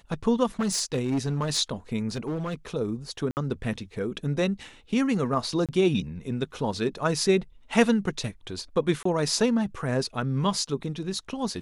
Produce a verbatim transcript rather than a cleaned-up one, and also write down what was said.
I pulled off my stays and my stockings and all my clothes to an under-petticoat, and then, hearing a rustle again in the closet, I said, "Heaven protect us, but before I say my prayers I must look into this closet."